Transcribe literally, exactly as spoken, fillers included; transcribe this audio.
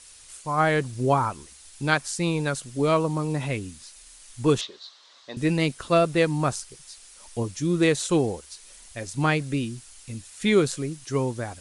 fired wildly, not seeing us well among the haze, bushes, and then they clubbed their muskets, or drew their swords, as might be, and furiously drove at us.